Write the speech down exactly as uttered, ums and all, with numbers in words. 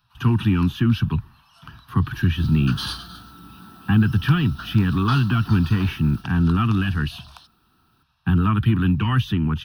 totally unsuitable for Patricia's needs. And at the time, she had a lot of documentation and a lot of letters and a lot of people endorsing what